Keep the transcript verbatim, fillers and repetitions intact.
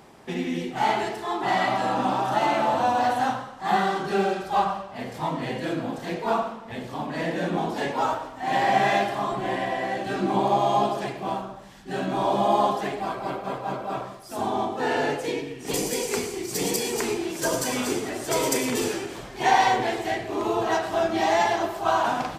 Elle tremblait de montrer au voisin. Un, deux, trois. Elle tremblait de montrer quoi? Elle tremblait de montrer quoi? Elle tremblait de montrer quoi? De montrer quoi, quoi, quoi, quoi, quoi? Son petit, si, si, si, si, si, si, son petit, son petit, qu'elle mettait pour la première fois.